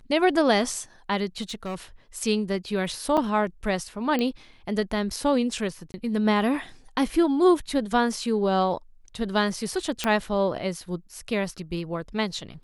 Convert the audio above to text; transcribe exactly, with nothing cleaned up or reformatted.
Nevertheless, added Chichikov, seeing that you are so hard pressed for money and that I am so interested in the matter, I feel moved to advance you well to advance you such a trifle as would scarcely be worth mentioning.